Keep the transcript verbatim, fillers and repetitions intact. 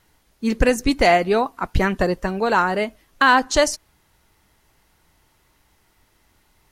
Il presbiterio, a pianta rettangolare, ha accesso